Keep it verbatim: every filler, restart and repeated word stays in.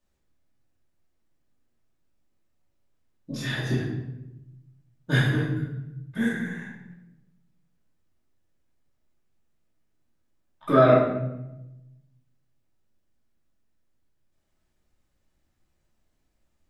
Ya, ya. Claro.